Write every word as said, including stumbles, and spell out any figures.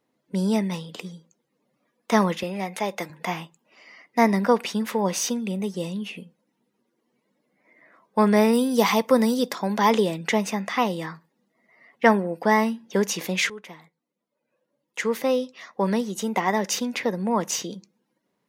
你也美丽，但我仍然在等待那能够平抚我心灵的言语。我们也还不能一同把脸转向太阳，让五官有几分舒展，除非我们已经达到清澈的默契，